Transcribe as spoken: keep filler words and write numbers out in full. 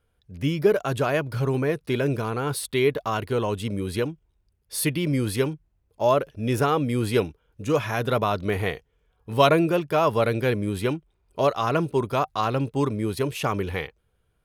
دیگر عجائب گھروں میں Telangana state archaeology museum, city museum اور نظام میوزیم جو حیدرآباد میں ہیں، ورنگل کا ورنگل میوزیم اور عالم پور کا عالم پور میوزیم شامل ہیں۔